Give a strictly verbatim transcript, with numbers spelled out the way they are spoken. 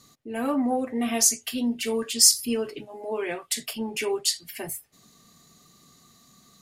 Lower Morden has a King George's Field in memorial to King George the Fifth.